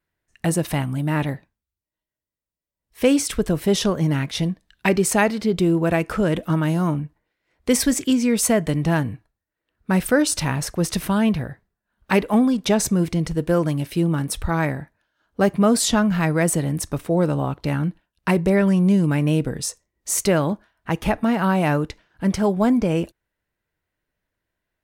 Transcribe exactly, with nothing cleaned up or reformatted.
as a family matter. Faced with official inaction, I decided to do what I could on my own. This was easier said than done. My first task was to find her. I'd only just moved into the building a few months prior. Like most Shanghai residents before the lockdown, I barely knew my neighbors. Still, I kept my eye out until one day